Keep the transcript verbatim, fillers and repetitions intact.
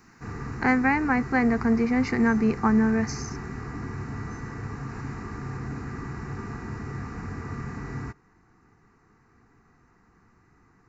I am very mindful and the conditions should not be onerous.